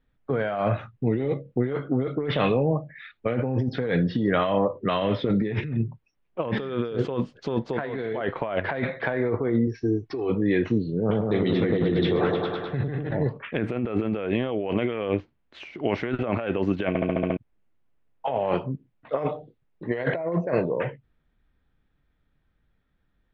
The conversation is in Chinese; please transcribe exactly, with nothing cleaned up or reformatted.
对啊，我就我就我就我就想说，我在公司吹冷气，然后然后顺便哦，对对对，做做做做开个外快，开开个会议室做我自己的事情，对比吹对比球。哎，真的真的，因为我那个我学长他也都是这样，哦，啊，原来大家都这样子哦。